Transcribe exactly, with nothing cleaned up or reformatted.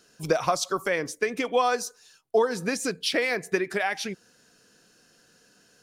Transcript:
that Husker fans think it was? Or is this a chance that it could actually